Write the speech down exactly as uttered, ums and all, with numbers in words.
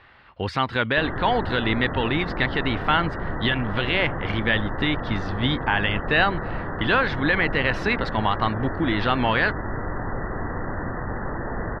au Centre Bell contre les Maple Leafs, quand il y a des fans, il y a une vraie rivalité qui se vit à l'interne. Puis là, je voulais m'intéresser, parce qu'on va entendre beaucoup les gens de Montréal.